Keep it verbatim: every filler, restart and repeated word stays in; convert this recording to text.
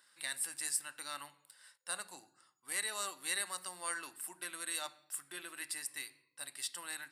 cancel చేసినట్టుగాను, తనకు వేరే వేరే మతం వాళ్ళు ఫుడ్ డెలివరీ ఫుడ్ డెలివరీ చేస్తే తనకి ఇష్టం లేనట్టు